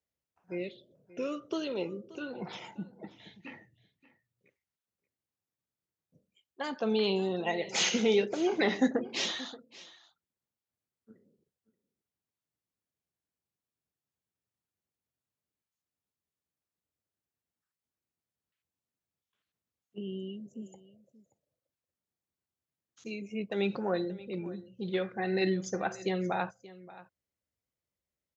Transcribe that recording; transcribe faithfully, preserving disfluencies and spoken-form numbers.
A ver, tú tú dime, tú dime. Ah, también, ah, ya. Yo también. Sí, sí, sí, sí, también como el el el Johann, el Sebastián Bach.